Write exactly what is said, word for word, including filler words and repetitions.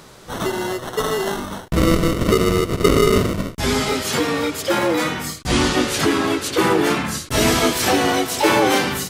Skeleton, skeleton, skeleton, skeleton, skeleton.